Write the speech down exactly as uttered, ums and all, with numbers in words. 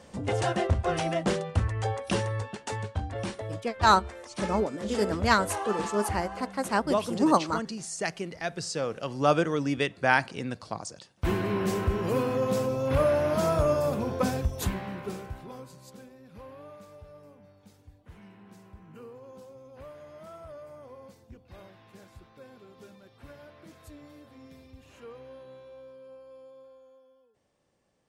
这样可能我们这个能量或者说才它它才会平衡嘛。Welcome to the twenty-second episode of Love It or Leave It Back in the Closet.